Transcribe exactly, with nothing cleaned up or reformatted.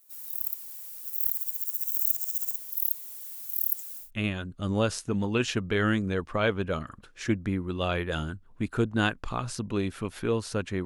And, unless the militia bearing their private arms should be relied on, we could not possibly fulfill such a